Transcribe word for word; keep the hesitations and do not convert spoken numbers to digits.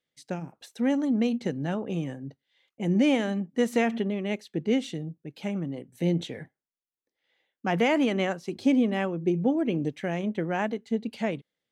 stops, thrilling me to no end. And then this afternoon expedition became an adventure. My daddy announced that Kitty and I would be boarding the train to ride it to Decatur.